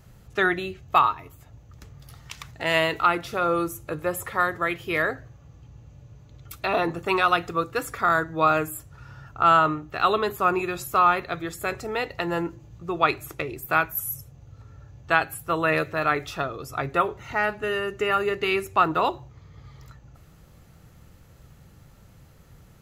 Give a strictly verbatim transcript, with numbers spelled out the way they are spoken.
thirty-five. And I chose this card right here. And the thing I liked about this card was um, the elements on either side of your sentiment and then the white space. That's, that's the layout that I chose. I don't have the Dahlia Days bundle.